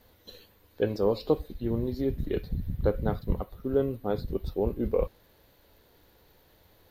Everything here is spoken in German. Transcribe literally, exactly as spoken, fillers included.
Wenn Sauerstoff ionisiert wird, bleibt nach dem Abkühlen meist Ozon über.